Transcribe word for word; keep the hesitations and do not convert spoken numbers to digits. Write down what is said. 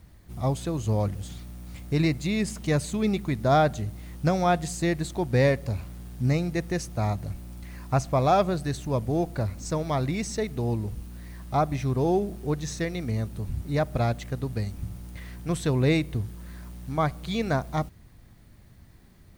aos seus olhos. Ele diz que a sua iniquidade não há de ser descoberta, nem detestada. As palavras de sua boca são malícia e dolo. Abjurou o discernimento e a prática do bem. No seu leito, maquina a